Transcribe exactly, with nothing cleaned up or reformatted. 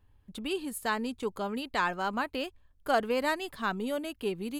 વાજબી હિસ્સાની ચૂકવણી ટાળવા માટે કરવેરાની ખામીઓને કેવી